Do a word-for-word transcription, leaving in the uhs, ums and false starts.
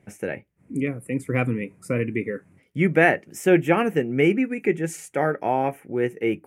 today. Yeah, thanks for having me. Excited to be here. You bet. So, Jonathan, maybe we could just start off with a